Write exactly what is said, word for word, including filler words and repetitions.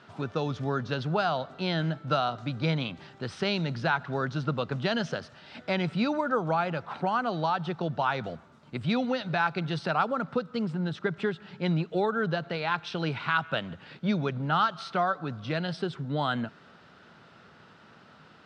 with those words as well, in the beginning, the same exact words as the book of Genesis. And if you were to write a chronological Bible, if you went back and just said, I want to put things in the scriptures in the order that they actually happened, you would not start with Genesis one.